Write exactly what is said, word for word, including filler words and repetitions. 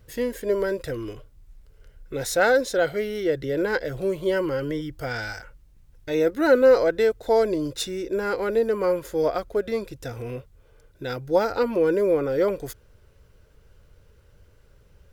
Finfini mantam. Na saa nsraho yi yɛ de na ɛho hia maame yi paa. Ayɛbra na ɔde kɔ ne nkyi na ɔne ne manfo akɔdi nkitaho. Na aboa ama ɔne wɔn ayɔnko